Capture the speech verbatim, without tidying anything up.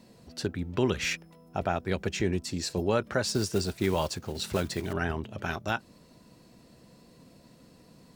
to be bullish about the opportunities for WordPressers. There's a few articles floating around about that.